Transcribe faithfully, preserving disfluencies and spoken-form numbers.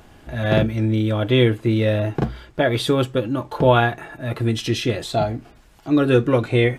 um, in the idea of the uh, battery source, but not quite uh, convinced just yet. So I'm going to do a blog here